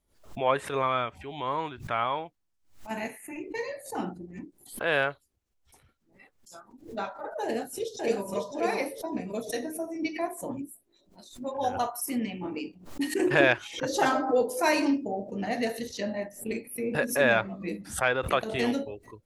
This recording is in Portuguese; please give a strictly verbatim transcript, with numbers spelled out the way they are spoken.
mostra lá filmando e tal. Parece ser interessante, né? É. Dá pra ver, assistir. Eu vou procurar esse também. Gostei dessas indicações. Acho que vou voltar é. pro cinema mesmo. É. Deixar um pouco, sair um pouco, né? De assistir a Netflix e do é. cinema mesmo. Sai da toquinha tendo... um pouco.